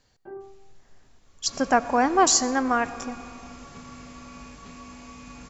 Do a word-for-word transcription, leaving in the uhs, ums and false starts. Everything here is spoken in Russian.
что такое машина марки